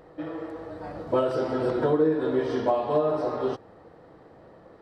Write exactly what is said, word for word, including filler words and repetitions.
Balasaheb Kawade, Rameshji Babar, Santosh